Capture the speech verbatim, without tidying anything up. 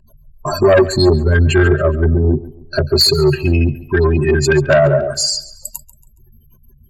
I like the Avenger of the new episode. He really is a badass.